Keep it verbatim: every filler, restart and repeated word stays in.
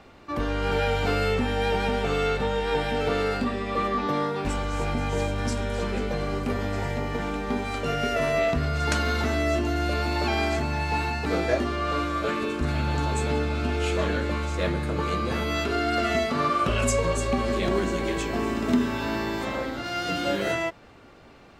Salmon coming in now. Oh, that's awesome. Yeah, where does that get you? In here.